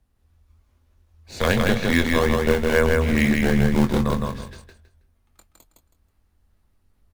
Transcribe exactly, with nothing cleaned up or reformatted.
Sa'n gallu rhoi fe mewn i ddweud bod yn onest.